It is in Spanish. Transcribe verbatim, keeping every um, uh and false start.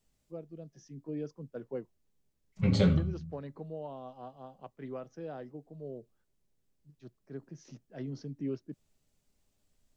jugar durante cinco días con tal juego. Entiendo. Los ponen como a, a, a privarse de algo como, yo creo que sí hay un sentido espiritual.